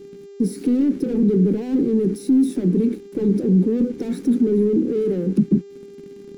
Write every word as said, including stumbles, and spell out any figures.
De skea troch de brân yn de tsjinfabryk komt op goed tachtich miljoen euro.